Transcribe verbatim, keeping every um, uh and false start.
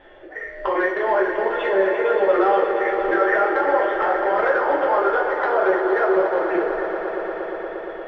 Cometemos el Furcio en el cielo, gobernador. Lo alcanzamos a correr justo cuando ya se estaba descuidando porque